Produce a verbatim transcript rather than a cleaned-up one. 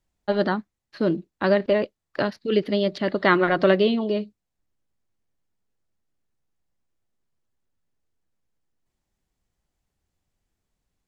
अब बता, सुन, अगर तेरा स्कूल इतना ही अच्छा है तो कैमरा तो लगे ही होंगे।